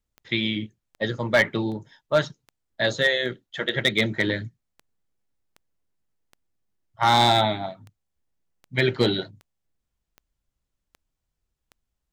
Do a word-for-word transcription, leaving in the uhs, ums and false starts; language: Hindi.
थ्री एज कम्पेयर टू, बस ऐसे छोटे छोटे गेम खेले। हाँ बिल्कुल।